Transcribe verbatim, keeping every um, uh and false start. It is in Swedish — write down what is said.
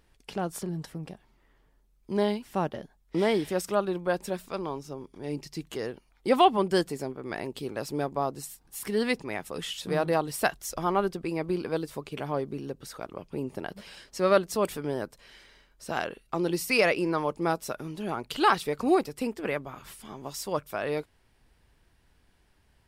klädstil inte funkar. Nej. För dig. Nej, för jag skulle aldrig börja träffa någon som jag inte tycker... Jag var på en dejt till exempel med en kille som jag bara hade skrivit med först. Så mm. vi hade aldrig sett. Och han hade typ inga bilder. Väldigt få killar har ju bilder på sig själva på internet. Så det var väldigt svårt för mig att så här, analysera innan vårt möte. Så här, undrar hur han klär sig? För jag kommer ihåg att jag tänkte på det. Jag bara, fan vad svårt för jag...